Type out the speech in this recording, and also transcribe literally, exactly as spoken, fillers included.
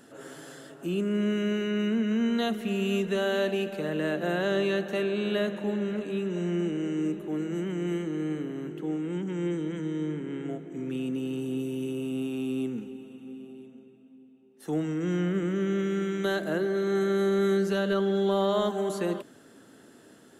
إن في ذلك لآية لكم إن كنتم مؤمنين. ثم أنزل الله سكينته